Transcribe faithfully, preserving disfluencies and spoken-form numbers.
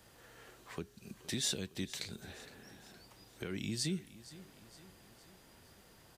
For this I did very easy.